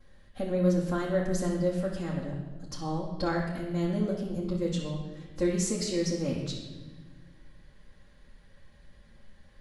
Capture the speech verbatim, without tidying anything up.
Henry was a fine representative for Canada, a tall, dark, and manly-looking individual, thirty-six years of age.